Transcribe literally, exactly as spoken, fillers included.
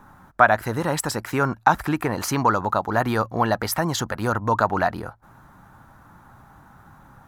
Para acceder a esta sección, haz clic en el símbolo vocabulario o en la pestaña superior Vocabulario.